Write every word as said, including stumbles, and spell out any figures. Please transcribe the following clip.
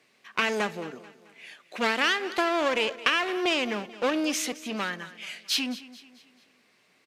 al lavoro, quaranta ore almeno ogni settimana,